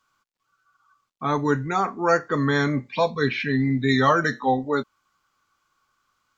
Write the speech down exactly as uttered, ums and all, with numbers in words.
I would not recommend publishing the article with